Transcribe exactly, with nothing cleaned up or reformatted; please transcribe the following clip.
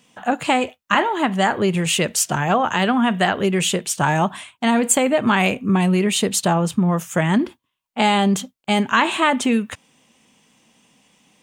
okay, I don't have that leadership style. I don't have that leadership style. And I would say that my my leadership style is more friend. And and I had to